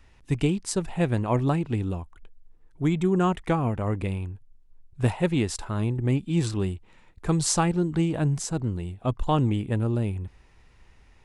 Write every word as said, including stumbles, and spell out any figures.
The gates of heaven are lightly locked. We do not guard our gain. The heaviest hind may easily come silently and suddenly upon me in a lane.